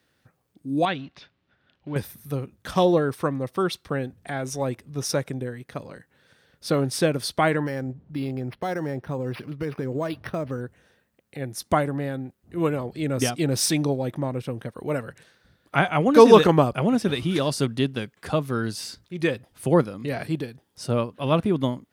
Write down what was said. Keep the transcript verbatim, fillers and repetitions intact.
white with the color from the first print as like the secondary color. So instead of Spider-Man being in Spider-Man colors, it was basically a white cover and Spider-Man, well, no, in a yeah. in a single like monotone cover, whatever. I, I want to go look that, them up. I want to say that he also did the covers. He did for them. Yeah, he did. So a lot of people don't